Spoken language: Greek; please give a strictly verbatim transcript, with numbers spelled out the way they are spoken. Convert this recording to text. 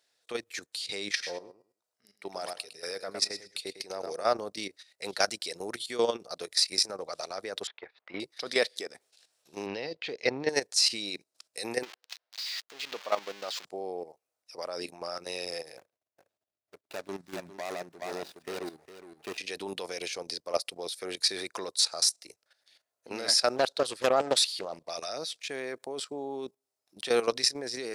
το education του market. Δηλαδή, κάνεις educate την αγορά, ότι είναι κάτι καινούργιο, να το εξηγήσει, να το καταλάβει, να το σκεφτεί. Και ότι έρχεται. Ναι, και είναι έτσι, είναι το πράγμα που να σου πω, για παράδειγμα, είναι πιάτουν την μπάλα του ποδοσφαίρου και όχι και το version της μπάλας του ποδοσφαίρου και ξέρεις, κλωτσάστη. Είναι σαν να έρθω να σου φέρω άλλο σχήμα μπάλας και πώς σου... και ρωτήσεις με εσύ,